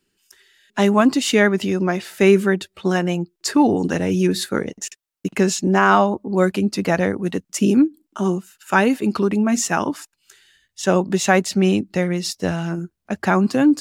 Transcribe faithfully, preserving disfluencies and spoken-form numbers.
I want to share with you my favorite planning tool that I use for it. Because now working together with a team of five, including myself. So besides me, there is the accountant